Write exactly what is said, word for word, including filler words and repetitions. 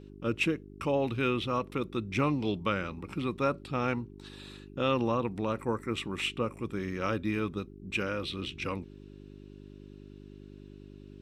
a chick called his outfit the Jungle Band, because at that time, a lot of black orchestras were stuck with the idea that jazz is jungle.